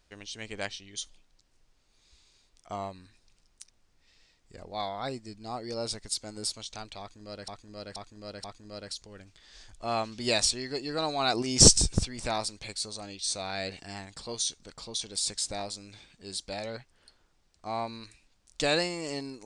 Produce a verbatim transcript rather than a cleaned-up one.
image to make it actually useful. Um, yeah, wow, I did not realize I could spend this much time talking about it, talking about it, talking about it, talking about exporting. Um, but yeah, so you're you're gonna want at least three thousand pixels on each side, and closer the closer to six thousand is better. Um, getting in